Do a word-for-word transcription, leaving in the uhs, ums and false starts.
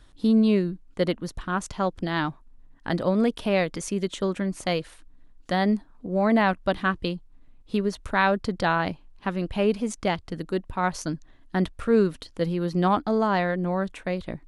He knew that it was past help now, and only cared to see the children safe. Then, worn out but happy, he was proud to die, having paid his debt to the good parson, and proved that he was not a liar nor a traitor.